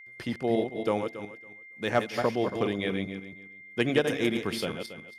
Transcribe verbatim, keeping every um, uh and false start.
people don't, they have trouble putting in, they can get to eighty percent.